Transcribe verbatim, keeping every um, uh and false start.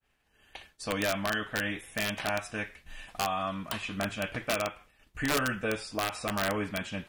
So yeah, Mario Kart eight, fantastic. Um, I should mention I picked that up, pre-ordered this last summer. I always mention it.